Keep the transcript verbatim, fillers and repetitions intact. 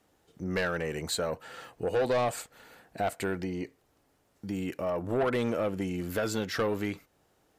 marinating. So we'll hold off after the the uh, warding of the Vezina Trophy